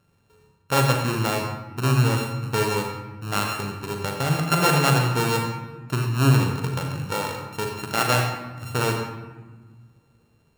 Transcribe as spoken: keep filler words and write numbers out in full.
Rozapínaj druhé bolo našim prípadom a možno bolo tu dvúm prípadom. To je ciekawe.